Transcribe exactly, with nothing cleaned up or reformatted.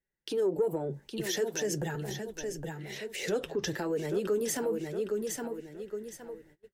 Kinął głową i wszedł przez bramę. W środku czekały na niego niesamowite